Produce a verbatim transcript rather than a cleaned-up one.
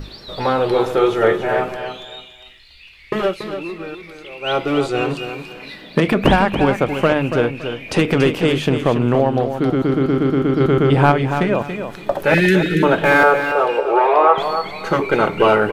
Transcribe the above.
I'm on both those right now. I'll add those in. Make a pact with a friend to take a vacation from normal food. How you feel. Then I'm going to add some raw coconut butter.